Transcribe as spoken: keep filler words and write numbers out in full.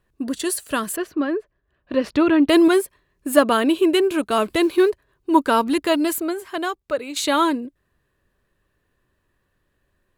بہٕ چھس فرانسس منٛز ریسٹورینٹن منٛز زبانہ ہٕنٛدین رکاوٹن ہنٛد مقابلہٕ کرنس منٛز ہنا پریشان۔